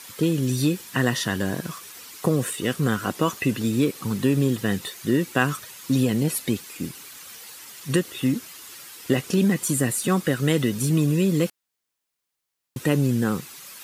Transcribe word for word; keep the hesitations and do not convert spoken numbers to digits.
liées à la chaleur, confirme un rapport publié en deux mille vingt-deux par l'I N S P Q. De plus, la climatisation permet de diminuer les contaminants